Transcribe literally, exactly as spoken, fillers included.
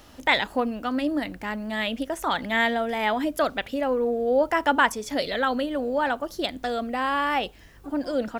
แต่ละคนก็ไม่เหมือนกันไงพี่ก็สอนงานเราแล้วให้จดแบบที่เรารู้กากบาทเฉยๆแล้วเราไม่รู้อะเราก็เขียนเติมได้คนอื่นเขา